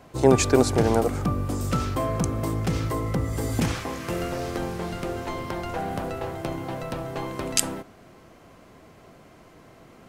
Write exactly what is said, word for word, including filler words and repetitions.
И на четырнадцать миллиметров.